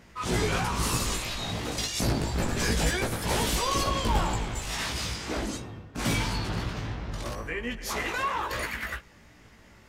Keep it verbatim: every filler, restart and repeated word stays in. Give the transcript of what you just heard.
派手に散りな。